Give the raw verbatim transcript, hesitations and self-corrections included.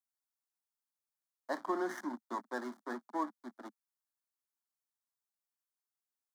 È conosciuto per i suoi colpi precisi.